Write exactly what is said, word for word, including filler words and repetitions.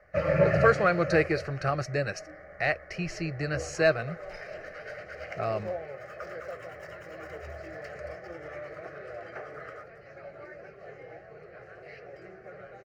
The first one I'm going to take is from Thomas Dennis at T C Dennis seven. Um,